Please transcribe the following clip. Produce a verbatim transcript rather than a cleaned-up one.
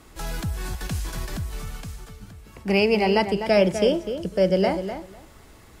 Gravy நல்லா திக்காயிடுச்சு. இப்போ இதில்